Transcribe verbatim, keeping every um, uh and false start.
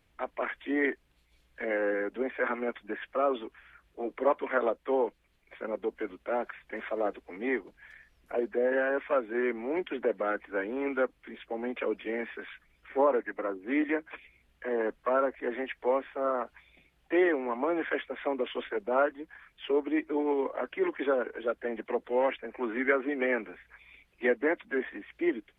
a partir é, do encerramento desse prazo, o próprio relator, o senador Pedro Táxi, tem falado comigo. A ideia é fazer muitos debates ainda, principalmente audiências fora de Brasília, é, para que a gente possa ter uma manifestação da sociedade sobre o, aquilo que já, já tem de proposta, inclusive as emendas. E é dentro desse espírito